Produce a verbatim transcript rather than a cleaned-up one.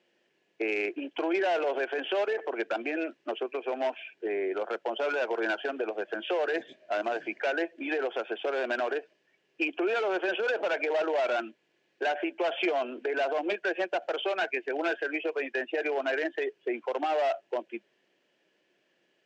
eh, instruir a los defensores, porque también nosotros somos eh, los responsables de la coordinación de los defensores, además de fiscales, y de los asesores de menores, instruir a los defensores para que evaluaran la situación de las dos mil trescientas personas que según el Servicio Penitenciario Bonaerense se informaba constitucionalmente